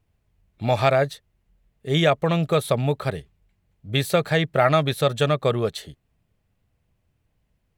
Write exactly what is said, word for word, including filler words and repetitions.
ମହାରାଜ୍, ଏଇ ଆପଣଙ୍କ ସମ୍ମୁଖରେ, ବିଷ ଖାଇ ପ୍ରାଣ ବିସର୍ଜନ କରୁଅଛି ।